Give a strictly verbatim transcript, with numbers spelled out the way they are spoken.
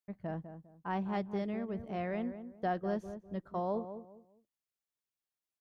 I had dinner with Aaron, Douglas, Nicole,